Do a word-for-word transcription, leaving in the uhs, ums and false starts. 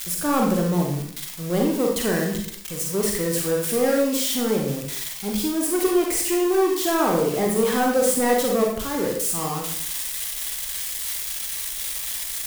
It's gone but a moment, and when he returned, his whiskers were very shiny, and he was looking extremely jolly as he hummed a snatch of a pirate song.